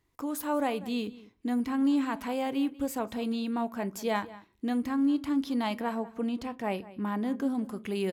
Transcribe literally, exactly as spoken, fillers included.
खौ सावराय दि नोंथांनि हाथाइआरि फोसावथायनि मावखान्थिया नोंथांनि थांखिनाय ग्राहकफोरनि थाखाय मानो गोहोम खोख्लैयो।